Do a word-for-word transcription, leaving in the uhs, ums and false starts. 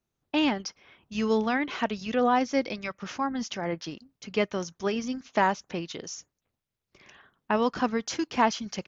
And you will learn how to utilize it in your performance strategy to get those blazing fast pages. I will cover two caching techniques